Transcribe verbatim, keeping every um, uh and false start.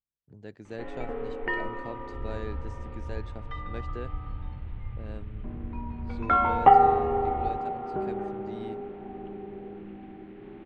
in der Gesellschaft nicht gut ankommt, weil das die Gesellschaft nicht möchte. Ähm, so Leute, gegen Leute anzukämpfen, die